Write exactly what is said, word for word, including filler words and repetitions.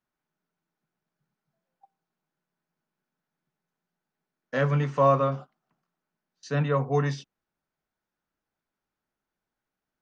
Heavenly Father, send your Holy Spirit